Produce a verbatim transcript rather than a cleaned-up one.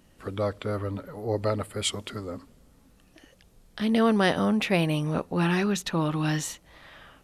productive and or beneficial to them. I know in my own training, what, what I was told was